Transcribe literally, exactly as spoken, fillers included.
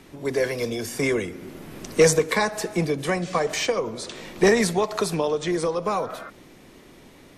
with having a new theory. As the cat in the drainpipe shows, that is what cosmology is all about.